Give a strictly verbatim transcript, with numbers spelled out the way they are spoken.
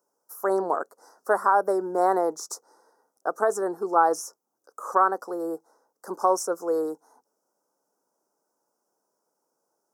framework for how they managed a president who lies chronically, compulsively,